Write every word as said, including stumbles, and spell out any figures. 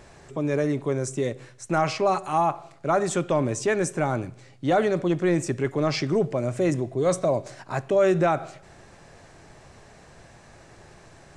Nereljin koja nas je snašla, a radi se o tome, s jedne strane, javljaju nam poljoprivrednici preko naših grupa na Facebooku i ostalo, a to je da